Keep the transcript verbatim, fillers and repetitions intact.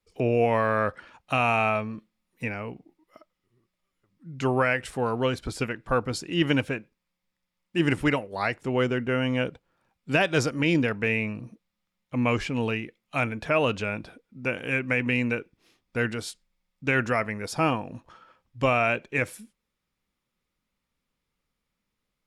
or, um, you know, direct for a really specific purpose, even if it, even if we don't like the way they're doing it, that doesn't mean they're being emotionally unintelligent. That it may mean that they're just, they're driving this home. But if